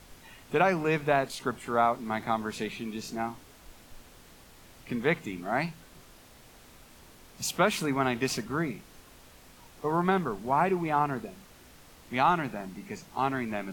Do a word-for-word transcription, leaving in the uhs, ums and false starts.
Did I live that scripture out in my conversation just now? Convicting, right? Especially when I disagree. But remember, why do we honor them? We honor them because honoring them